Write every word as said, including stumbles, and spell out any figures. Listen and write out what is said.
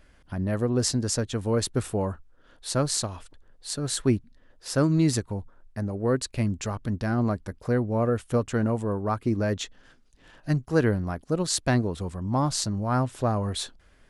I never listened to such a voice before. So soft, so sweet, so musical, and the words came dropping down like the clear water filtering over a rocky ledge, and glittering like little spangles over moss and wild flowers.